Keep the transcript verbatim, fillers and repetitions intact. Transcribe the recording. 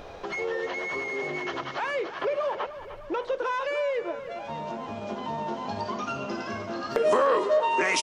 Hey, Lolo, notre train arrive.